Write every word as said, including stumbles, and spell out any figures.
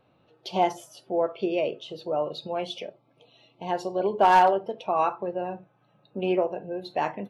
tests for pH as well as moisture. It has a little dial at the top with a needle that moves back and